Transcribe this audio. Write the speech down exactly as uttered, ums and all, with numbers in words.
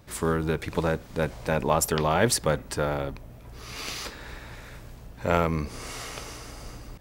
for the people that, that, that lost their lives, but uh, um,